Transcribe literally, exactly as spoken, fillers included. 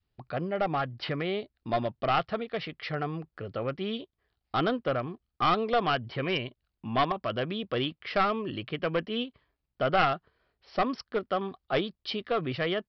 कन्नडमाध्यमे मम प्राथमिकशिक्षणं कृतवती। अनन्तरम् आङ्ग्लमाध्यमे मम पदवीपरीक्षां लिखितवती। तदा संस्कृतम् ऐच्छिकविषयत्